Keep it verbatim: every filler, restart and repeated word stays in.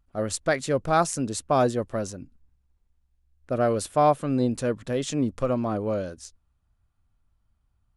I respect your past and despise your present. That I was far from the interpretation you put on my words.